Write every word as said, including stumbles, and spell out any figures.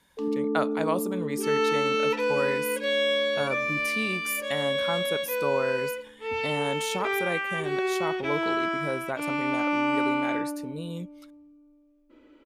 Oh, I've also been researching, of course, uh, boutiques and concept stores and shops that I can shop locally because that's something that really matters to me.